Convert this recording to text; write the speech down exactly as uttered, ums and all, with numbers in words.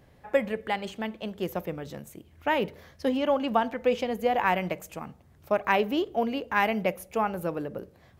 rapid replenishment in case of emergency, right? So here only one preparation is there, iron dextran. For I V, only iron dextran is available.